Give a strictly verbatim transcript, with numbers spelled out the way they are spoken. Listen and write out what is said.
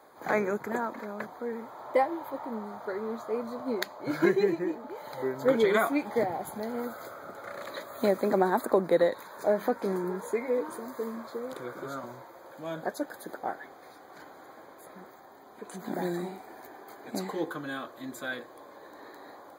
Why are you looking out, bro? Record it. Damn, you fucking burn your stage in here. Bring your sweet grass, man. Yeah, I think I'm gonna have to go get it. Or a fucking cigarette, something, shit. Come on. That's a cigar. It's not really. It's yeah. cool coming out inside.